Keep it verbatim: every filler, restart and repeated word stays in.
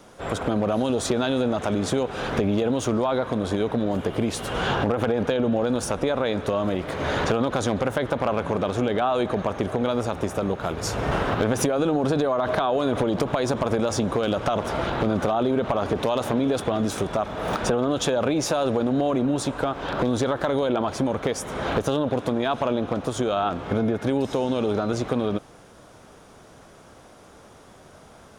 Pues conmemoramos los cien años del natalicio de Guillermo Zuluaga, conocido como Montecristo, un referente del humor en nuestra tierra y en toda América. Será una ocasión perfecta para recordar su legado y compartir con grandes artistas locales. El Festival del Humor se llevará a cabo en el Pueblito Paisa a partir de las cinco de la tarde, con entrada libre para que todas las familias puedan disfrutar. Será una noche de risas, buen humor y música, con un cierre a cargo de la máxima orquesta. Esta es una oportunidad para el encuentro ciudadano y rendir tributo a uno de los grandes íconos de